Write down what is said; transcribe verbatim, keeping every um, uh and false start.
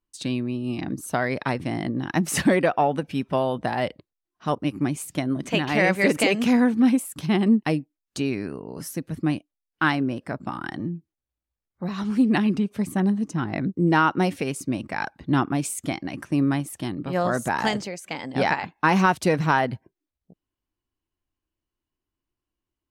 Jamie. I'm sorry, Ivan. I'm sorry to all the people that help make my skin look take nice. Take care of your skin. Take care of my skin. I do sleep with my eye makeup on probably ninety percent of the time. Not my face makeup, not my skin. I clean my skin before You'll bed. Cleanse your skin. Okay. Yeah. I have to have had